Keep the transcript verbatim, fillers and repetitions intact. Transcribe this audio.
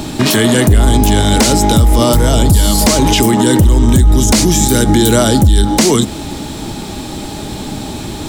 Шея ганджа, Растафарая, большой огромный кускус забирает.